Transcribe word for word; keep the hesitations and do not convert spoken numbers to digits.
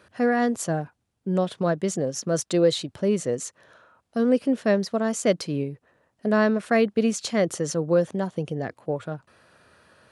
Her answer, "Not my business, must do as she pleases," only confirms what I said to you, and I am afraid Biddy's chances are worth nothing in that quarter.